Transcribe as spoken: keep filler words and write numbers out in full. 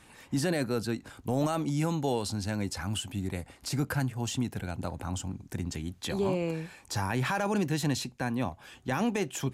이전에 그 저 농암 이현보 선생의 장수 비결에 지극한 효심이 들어간다고 방송 드린 적이 있죠. 예. 자, 이 할아버님이 드시는 식단요. 양배추